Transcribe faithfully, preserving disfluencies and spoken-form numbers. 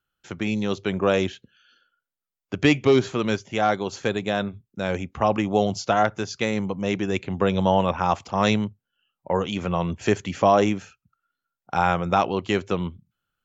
Fabinho's been great. The big boost for them is Thiago's fit again. Now, he probably won't start this game, but maybe they can bring him on at half time or even on fifty-five. Um, and that will give them